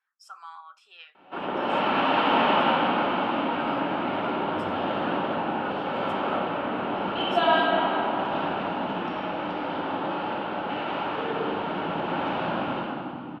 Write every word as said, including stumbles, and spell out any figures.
什么铁锅。